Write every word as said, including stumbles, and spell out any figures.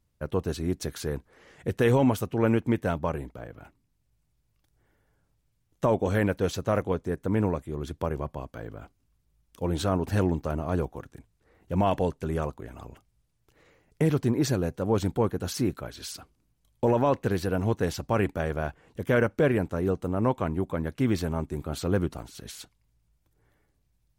ja totesi itsekseen, ettei hommasta tule nyt mitään parin päivään. Tauko heinätöissä tarkoitti, että minullakin olisi pari vapaapäivää. Olin saanut helluntaina ajokortin, ja maa poltteli jalkojen alla. Ehdotin isälle, että voisin poiketa Siikaisissa, olla Valtteri-sedän hoteessa pari päivää ja käydä perjantai-iltana Nokan Jukan ja Kivisen Antin kanssa levytansseissa.